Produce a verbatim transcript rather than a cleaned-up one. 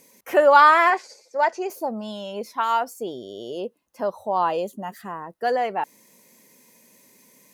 คือว่าว่าที่สามีชอบสี turquoise นะคะก็เลยแบบ